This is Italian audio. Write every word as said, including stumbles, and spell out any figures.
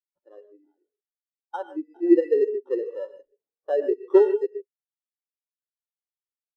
straordinario, addirittura delle piccole cose, sai le cose